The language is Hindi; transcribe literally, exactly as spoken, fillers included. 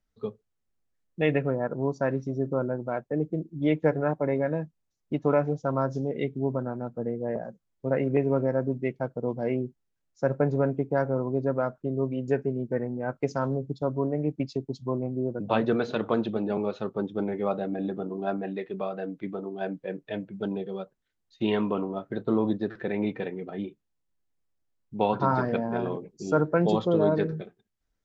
उसको। नहीं देखो यार, वो सारी चीजें तो अलग बात है, लेकिन ये करना पड़ेगा ना कि थोड़ा सा समाज में एक वो बनाना पड़ेगा यार। थोड़ा इमेज वगैरह भी देखा करो भाई। सरपंच बन के क्या करोगे जब आपके लोग इज्जत ही नहीं करेंगे, आपके सामने कुछ और बोलेंगे, पीछे कुछ बोलेंगे, ये भाई बताओ। जब मैं सरपंच बन जाऊंगा, सरपंच बनने के बाद एमएलए बनूंगा, एमएलए के बाद एमपी बनूंगा, एमपी बनने के बाद सीएम बनूंगा, फिर तो लोग इज्जत करेंगे ही करेंगे भाई। बहुत हाँ इज्जत करते हैं यार, लोग। सरपंच पोस्ट तो को यार, इज्जत करते हैं।